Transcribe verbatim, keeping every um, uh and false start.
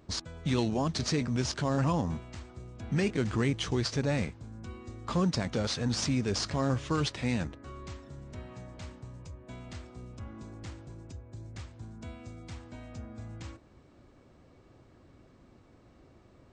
You'll want to take this car home. Make a great choice today. Contact us and see this car firsthand.